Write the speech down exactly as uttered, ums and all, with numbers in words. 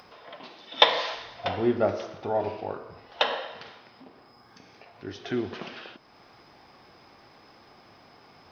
I believe that's the throttle port. There's two.